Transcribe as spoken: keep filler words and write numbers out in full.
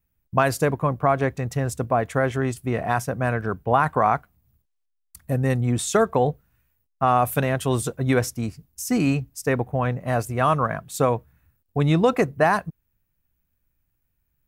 Midas Stablecoin Project intends to buy treasuries via asset manager BlackRock and then use Circle uh, Financial's U S D C stablecoin as the on-ramp. So when you look at that